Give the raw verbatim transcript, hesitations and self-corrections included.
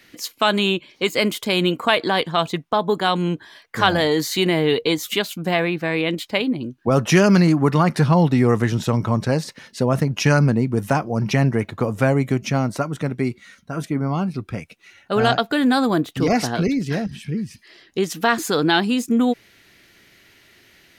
It's funny, it's entertaining, quite light-hearted, bubblegum colours, yeah. you know, it's just very, very entertaining. Well, Germany would like to hold the Eurovision Song Contest, so I think Germany, with that one, Jendrik, have got a very good chance. That was going to be that was going to be my little pick. Oh, well, uh, I've got another one to talk yes, about. Yes, please, yeah, please. It's Vasyl. Now, he's North.